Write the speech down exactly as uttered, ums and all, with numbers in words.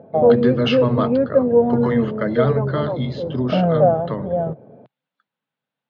Gdy weszła matka, pokojówka Janka i stróż Antoni.